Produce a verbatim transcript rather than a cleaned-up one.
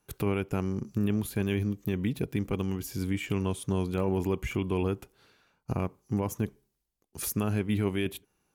ktoré tam nemusia nevyhnutne byť a tým pádom aby si zvýšil nosnosť alebo zlepšil dolet a vlastne v snahe vyhovieť